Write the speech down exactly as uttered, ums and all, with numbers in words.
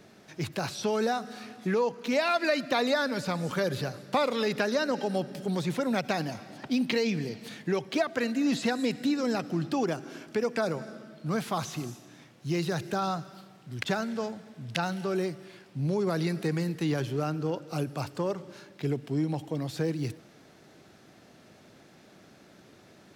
Está sola. Lo que habla italiano esa mujer ya. Parla italiano como, como si fuera una tana. Increíble. Lo que ha aprendido y se ha metido en la cultura. Pero claro, no es fácil. Y ella está luchando, dándole muy valientemente y ayudando al pastor, que lo pudimos conocer y